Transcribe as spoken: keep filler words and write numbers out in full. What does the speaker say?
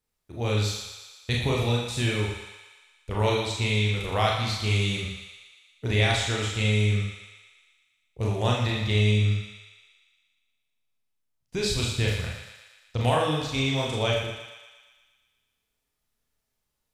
was equivalent to the Royals game or the Rockies game or the Astros game or the London game. This was different. The Marlins game on July